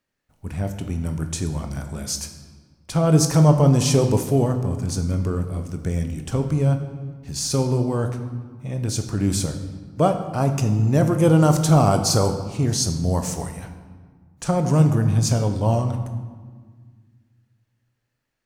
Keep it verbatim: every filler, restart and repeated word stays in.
would have to be number two on that list. Todd has come up on this show before, both as a member of the band Utopia, his solo work, and as a producer. But I can never get enough Todd, so here's some more for you. Todd Rundgren has had a long